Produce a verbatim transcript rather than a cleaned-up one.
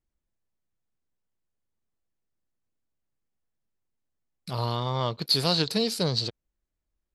아, 그치. 사실 테니스는 진짜